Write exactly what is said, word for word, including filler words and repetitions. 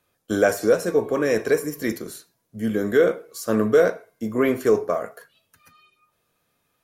La ciudad se compone de tres distritos: Vieux-Longueuil, Saint-Hubert y Greenfield Park.